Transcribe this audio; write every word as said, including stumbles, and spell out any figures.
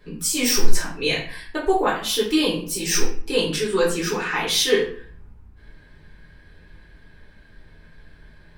技术层面。那不管是电影技术、电影制作技术，还是